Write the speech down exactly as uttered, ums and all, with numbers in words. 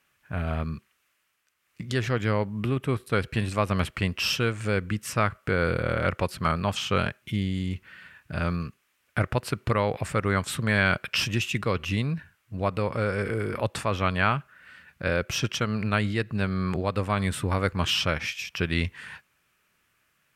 Jeśli chodzi o Bluetooth, to jest pięć dwa zamiast pięć trzy w Beatsach. AirPodsy mają nowsze i AirPodsy Pro oferują w sumie trzydzieści godzin odtwarzania, przy czym na jednym ładowaniu słuchawek masz sześć, czyli